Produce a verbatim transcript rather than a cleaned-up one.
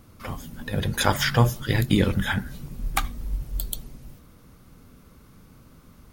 der mit dem Kraftstoff reagieren kann.